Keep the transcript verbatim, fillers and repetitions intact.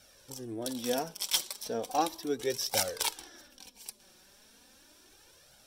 in one jar. So off to a good start.